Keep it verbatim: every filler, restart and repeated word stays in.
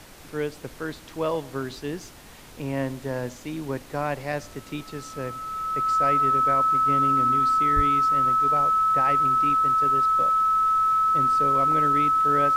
for us the first twelve verses and uh, see what God has to teach us. I'm excited about beginning a new series and about diving deep into this book. And so I'm going to read for us